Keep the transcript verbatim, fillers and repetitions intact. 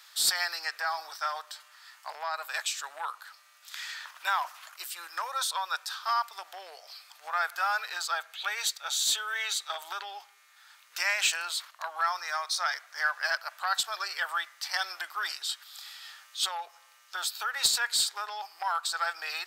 sanding it down without a lot of extra work. Now, if you notice on the top of the bowl, what I've done is I've placed a series of little gashes around the outside. They're at approximately every ten degrees. So there's thirty-six little marks that I've made